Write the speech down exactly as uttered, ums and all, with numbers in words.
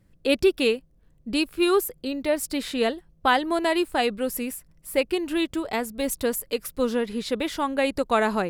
এটিকে diffuse interstitial pulmonary fibrosis secondary to asbestos exposure হিসাবে সংজ্ঞায়িত করা হয়।